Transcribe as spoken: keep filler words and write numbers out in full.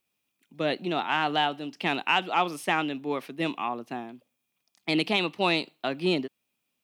But, you know, I allowed them to kind of, I, I was a sounding board for them all the time. And there came a point, again,